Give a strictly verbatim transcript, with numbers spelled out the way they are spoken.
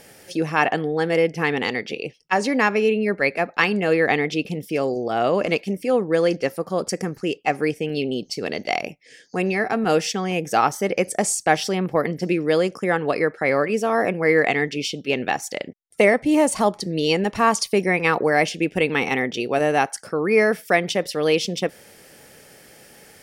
if you had unlimited time and energy. As you're navigating your breakup, I know your energy can feel low and it can feel really difficult to complete everything you need to in a day. When you're emotionally exhausted, it's especially important to be really clear on what your priorities are and where your energy should be invested. Therapy has helped me in the past figuring out where I should be putting my energy, whether that's career, friendships, relationships.